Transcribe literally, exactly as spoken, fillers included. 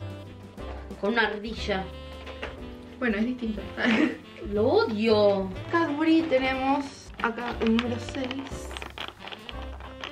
Con una ardilla. Bueno, es distinto. Lo odio. Cadbury tenemos acá el número seis.